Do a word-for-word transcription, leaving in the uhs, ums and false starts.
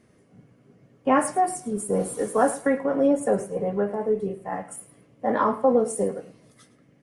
Gastroschisis is less frequently associated with other defects than omphalocele.